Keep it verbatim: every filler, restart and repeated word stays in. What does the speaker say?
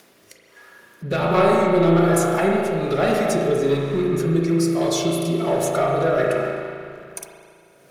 Dabei übernahm er als einer von drei Vizepräsidenten im Vermittlungsausschuss die Aufgabe der Leitung.